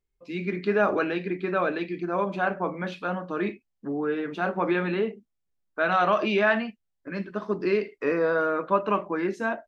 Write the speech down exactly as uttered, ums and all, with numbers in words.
يجري كده ولا يجري كده ولا يجري كده، هو مش عارف هو ماشي في انهي طريق ومش عارف هو بيعمل ايه. فانا رايي يعني ان انت تاخد ايه آه، فتره كويسه